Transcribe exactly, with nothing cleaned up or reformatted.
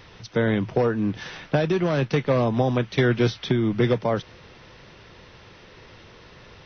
It's very important. And I did want to take a moment here just to big up our